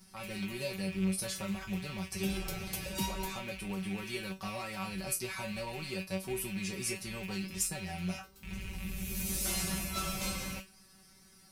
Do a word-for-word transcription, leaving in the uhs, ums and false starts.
بعد الولادة بمستشفى محمود المصري. والحملة الدولية للقضاء على الأسلحة النووية تفوز بجائزة نوبل للسلام.